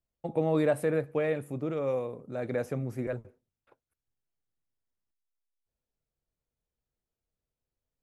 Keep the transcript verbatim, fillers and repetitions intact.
¿Cómo irá a ser después en el futuro la creación musical?